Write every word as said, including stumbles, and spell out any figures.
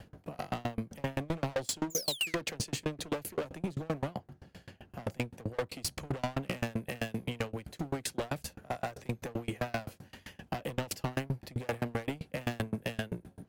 Um, and, you know, Altuve, Altuve transitioning to left field, I think he's going well. I think the work he's put on, and, and you know, with two weeks left, I, I think that we have uh, enough time to get him ready. And, and